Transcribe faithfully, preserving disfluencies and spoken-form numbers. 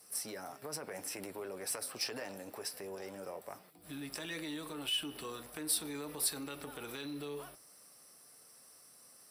Zia, cosa pensi di quello che sta succedendo in queste ore in Europa? L'Italia che io ho conosciuto, penso che dopo sia andato perdendo